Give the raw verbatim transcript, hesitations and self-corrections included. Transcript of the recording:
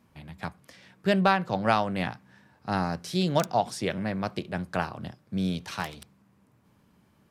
นะครับเพื่อนบ้านของเราเนี่ยที่งดออกเสียงในมติดังกล่าวเนี่ยมีไทย